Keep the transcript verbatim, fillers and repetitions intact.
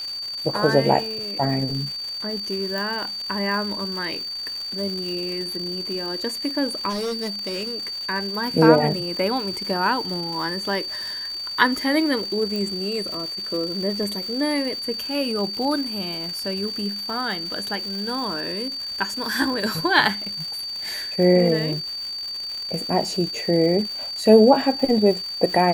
because of like I crime. I do that. I am on like the news, the media, just because I overthink, and my Yeah, family, they want me to go out more, and it's like I'm telling them all these news articles, and they're just like, no, it's okay, you're born here, so you'll be fine. But it's like, no, that's not how it works, you know? true. It's actually true. So what happened with the guy